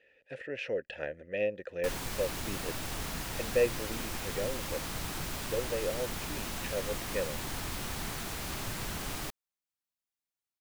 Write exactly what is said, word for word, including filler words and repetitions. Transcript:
After a short time, the man declared himself seated, and begged leave to go with him, though they all three travelled together.